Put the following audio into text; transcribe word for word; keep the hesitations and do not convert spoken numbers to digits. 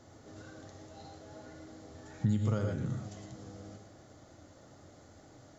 Неправильно.